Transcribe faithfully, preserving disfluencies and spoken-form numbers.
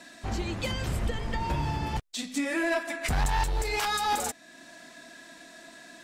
She used to know. She didn't have to cut me off.